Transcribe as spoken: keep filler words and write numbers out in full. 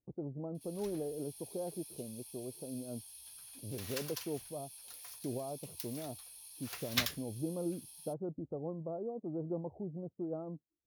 יותר זמן פנוי לשוחח איתכם לצורך העניין. וזה בסוף השורה התחתונה, כי כשאנחנו עובדים על שיטה של פתרון בעיות, אז יש גם אחוז מסוים